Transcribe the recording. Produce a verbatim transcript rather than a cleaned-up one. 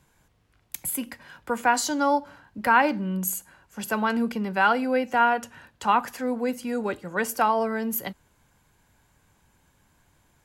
Seek professional guidance for someone who can evaluate that, talk through with you what your risk tolerance and